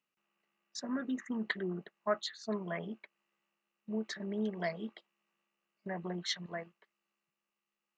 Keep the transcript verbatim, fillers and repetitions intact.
Some of these include Hutchison Lake, Mooturnee Lake, and Ablation Lake.